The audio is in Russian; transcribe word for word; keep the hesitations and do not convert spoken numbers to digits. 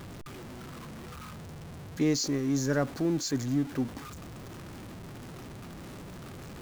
песня из рапунцель ютуб